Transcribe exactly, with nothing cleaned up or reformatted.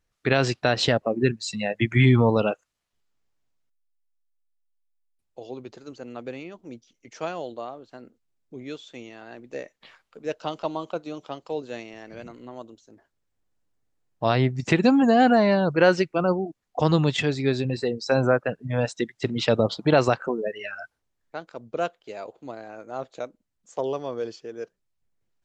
Birazcık daha şey yapabilir misin yani bir büyüğüm olarak? Okulu bitirdim, senin haberin yok mu? Üç ay oldu abi, sen uyuyorsun ya. Bir de bir de kanka manka diyorsun, kanka olacaksın yani. Ben anlamadım seni. Vay bitirdin mi ne ara ya? Birazcık bana bu konumu çöz gözünü seveyim. Sen zaten üniversite bitirmiş adamsın. Biraz akıl ver ya. Kanka bırak ya, okuma ya. Ne yapacaksın? Sallama böyle şeyleri.